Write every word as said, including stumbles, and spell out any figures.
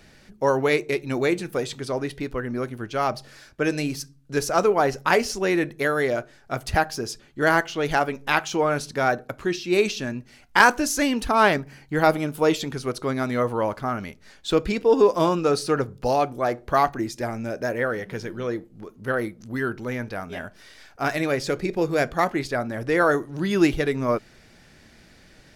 or wage, you know, wage inflation, because all these people are going to be looking for jobs. But in these this otherwise isolated area of Texas, you're actually having actual, honest to God, appreciation. At the same time, you're having inflation because of what's going on in the overall economy. So people who own those sort of bog-like properties down the, that area, because it really very weird land down yeah. there. Uh, anyway, so people who had properties down there, they are really hitting the